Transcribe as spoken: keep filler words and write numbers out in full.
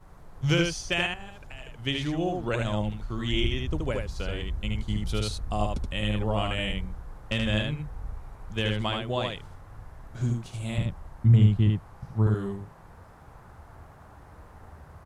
The staff at Visual Realm created the website and keeps us up and running. And then there's my wife, who can't make it through